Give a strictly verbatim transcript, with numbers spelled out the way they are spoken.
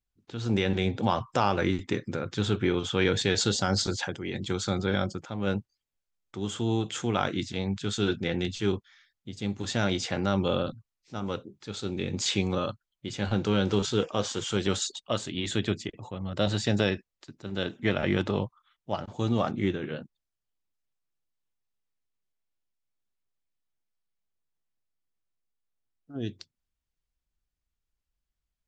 就是年龄往大了一点的，就是比如说有些是三十才读研究生这样子，他们读书出来已经就是年龄就已经不像以前那么那么就是年轻了。以前很多人都是二十岁就是二十一岁就结婚了，但是现在真的越来越多晚婚晚育的人。对，